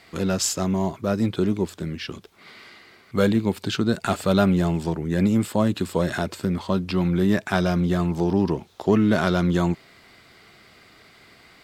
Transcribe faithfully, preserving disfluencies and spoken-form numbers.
و الی السماء بعد اینطوری گفته میشد، ولی گفته شده افلم ینظروا، یعنی این فایی که فای عطفه میخواد جمله الم ینظروا رو، کل الم ینظروا